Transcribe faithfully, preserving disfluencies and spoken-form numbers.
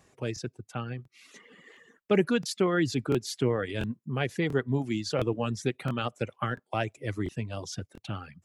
place at the time. But a good story is a good story. And my favorite movies are the ones that come out that aren't like everything else at the time.